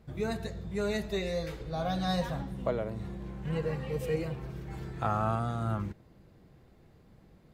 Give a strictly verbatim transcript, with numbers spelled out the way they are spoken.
Vio este, vio este, la araña esa. ¿Cuál araña? Mire, qué fea. Ah.